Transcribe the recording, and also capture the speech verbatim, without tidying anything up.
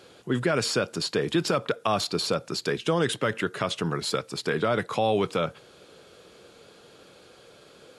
We've got to set the stage. It's up to us to set the stage. Don't expect your customer to set the stage. I had a call with a